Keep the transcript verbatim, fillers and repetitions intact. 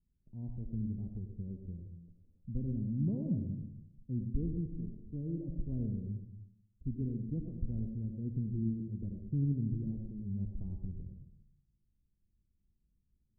awful things about their character. But in a moment, a business will trade a player to get a different player so that they can be a better team and be ultimately more profitable.